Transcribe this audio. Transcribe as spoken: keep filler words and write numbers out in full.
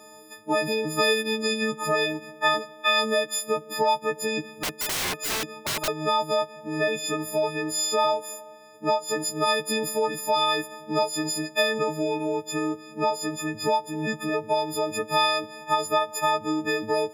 When you invaded the Ukraine and annexed the property, another nation for himself. Not since nineteen forty-five, not since the end of World War Two, not since we dropped nuclear bombs on Japan, has that taboo been broken.